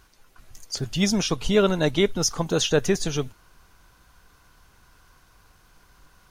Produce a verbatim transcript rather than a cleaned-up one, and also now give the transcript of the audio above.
Zu diesem schockierenden Ergebnis kommt das Statistische